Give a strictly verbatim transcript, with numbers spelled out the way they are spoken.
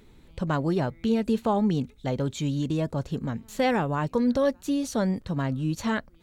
同埋會由邊一啲方面嚟到注意呢一個貼文。Sarah 話咁多資訊同埋預測，